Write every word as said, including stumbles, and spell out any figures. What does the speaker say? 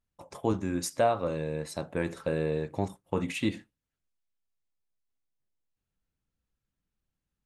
Trop de stars, euh, ça peut être euh, contre-productif.